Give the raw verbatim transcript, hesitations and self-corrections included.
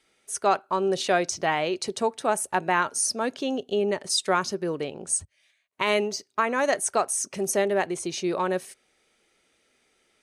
Scott on the show today to talk to us about smoking in strata buildings. And I know that Scott's concerned about this issue on a f-